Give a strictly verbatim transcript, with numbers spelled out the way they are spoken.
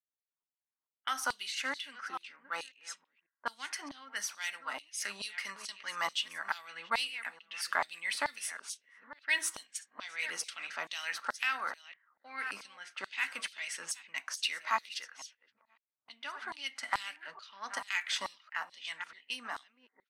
Also, be sure to include your rate. They'll want to know this right away, so you can simply mention your hourly rate after describing your services. For instance, my rate is twenty-five dollars per hour, or you can list your package prices next to your packages. And don't forget to add a call to action at the end of your email.